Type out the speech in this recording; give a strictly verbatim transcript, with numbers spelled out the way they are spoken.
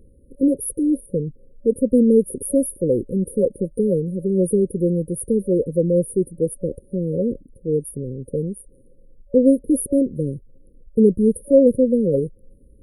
An expansion which had been made successfully in Church of Dane, having resulted in the discovery of a more suitable spot higher up towards the mountains, a week was spent there, in a beautiful little valley,